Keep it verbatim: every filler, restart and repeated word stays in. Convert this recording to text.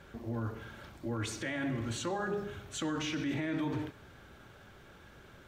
or, or stand with a sword. Swords should be handled